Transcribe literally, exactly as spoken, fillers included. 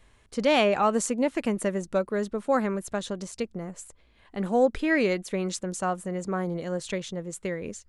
Today, all the significance of his book rose before him with special distinctness, and whole periods ranged themselves in his mind in illustration of his theories.